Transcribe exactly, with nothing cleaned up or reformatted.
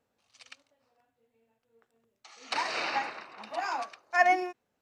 I didn't